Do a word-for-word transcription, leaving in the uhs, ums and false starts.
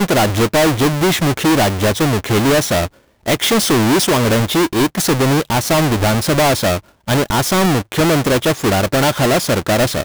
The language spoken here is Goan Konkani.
राज्यपाल जगदीश मुखी राज्याचो मुखेली आसा. एकशे सव्वीस वांगड्यांची एक सदनी आसाम विधानसभा आसा आनी आसाम मुख्यमंत्र्याच्या फुडारपणा खाला सरकार आसा.